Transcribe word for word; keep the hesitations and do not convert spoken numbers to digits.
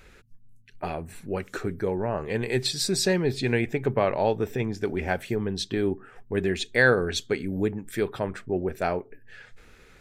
of what could go wrong. And it's just the same as, you know, you think about all the things that we have humans do where there's errors, but you wouldn't feel comfortable without